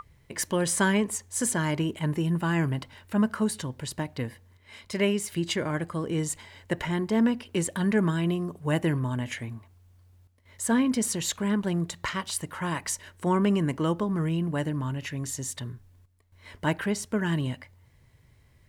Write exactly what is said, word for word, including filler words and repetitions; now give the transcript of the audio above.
Explore science, society, and the environment from a coastal perspective. Today's feature article is "The Pandemic is Undermining Weather Monitoring." Scientists are scrambling to patch the cracks forming in the global marine weather monitoring system. By Chris Baraniuk.